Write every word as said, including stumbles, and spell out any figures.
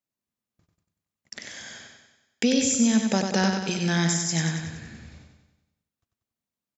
Песня Потап и Настя.